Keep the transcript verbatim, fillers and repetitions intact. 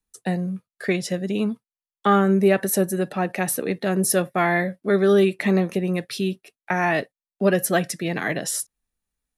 and creativity. On the episodes of the podcast that we've done so far, we're really kind of getting a peek at what it's like to be an artist.